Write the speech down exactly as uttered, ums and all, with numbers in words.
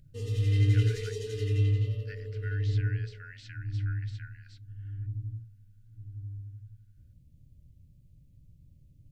It's very serious, very serious, very serious.